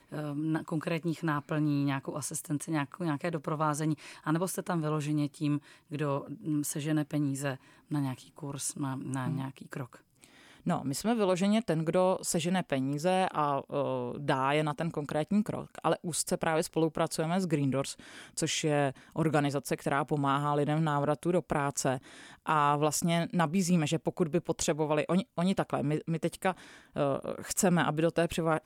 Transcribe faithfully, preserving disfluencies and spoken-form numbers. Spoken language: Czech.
konkrétních náplní, nějakou asistenci, nějakou, nějaké doprovázení, anebo jste tam vyloženě tím, kdo sežene peníze na nějaký kurz, na, na hmm. nějaký krok? No, my jsme vyloženě ten, kdo sežene peníze a uh, dá je na ten konkrétní krok, ale úzce právě spolupracujeme s Green Doors, což je organizace, která pomáhá lidem v návratu do práce a vlastně nabízíme, že pokud by potřebovali, oni, oni takhle, my, my teďka uh, chceme, aby do té